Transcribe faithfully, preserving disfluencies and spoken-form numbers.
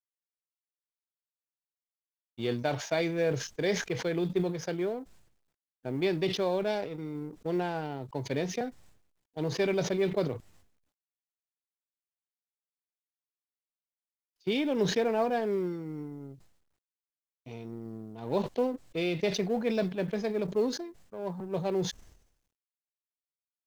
Y el Darksiders tres, que fue el último que salió, también. De hecho, ahora en una conferencia anunciaron la salida del cuatro. Sí, lo anunciaron ahora en en agosto. eh, T H Q, que es la, la empresa que los produce, los, los anunció.